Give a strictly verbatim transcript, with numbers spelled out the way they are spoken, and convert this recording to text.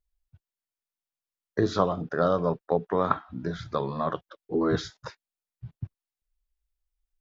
És a l'entrada del poble des del nord-oest.